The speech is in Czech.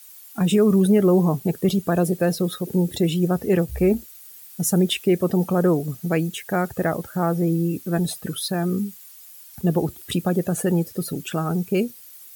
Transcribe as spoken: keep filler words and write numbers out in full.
a žijou různě dlouho. Někteří parazité jsou schopní přežívat i roky a samičky potom kladou vajíčka, která odcházejí ven s trusem, nebo v případě tasenic to jsou články